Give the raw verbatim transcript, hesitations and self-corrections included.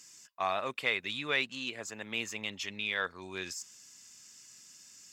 Uh, okay, the U A E has an amazing engineer who is